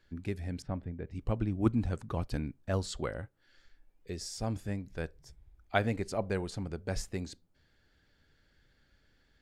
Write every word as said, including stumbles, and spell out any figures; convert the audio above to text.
and give him something that he probably wouldn't have gotten elsewhere is something that I think it's up there with some of the best things.